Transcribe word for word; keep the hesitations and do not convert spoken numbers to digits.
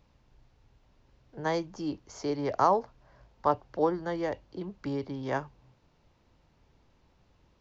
найди сериал подпольная империя